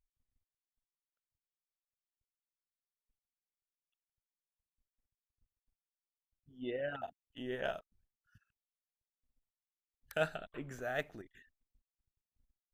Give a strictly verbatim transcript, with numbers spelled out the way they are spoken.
Yeah, yeah, exactly.